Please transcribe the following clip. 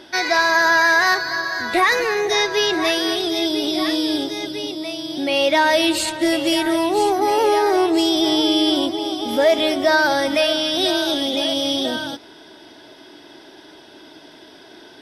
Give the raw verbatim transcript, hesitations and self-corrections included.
ढंग भी नहीं मेरा इश्क भी रूमी वर्गा नहीं।